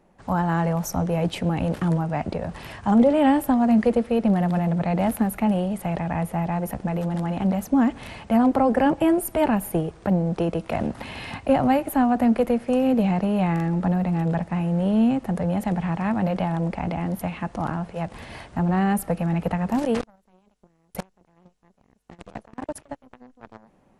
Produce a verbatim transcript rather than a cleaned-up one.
Wala wasobi ajmain amma ba'du. Alhamdulillah, selamat yang T V dimanapun Anda berada. Senang sekali saya Rara Azhara bisa kembali menemani Anda semua dalam program Inspirasi Pendidikan. Ya baik sahabat M K T V, di hari yang penuh dengan berkah ini tentunya saya berharap Anda dalam keadaan sehat walafiat. Karena sebagaimana kita ketahui bahwasanya nikmat sehat adalah nikmat yang harus kita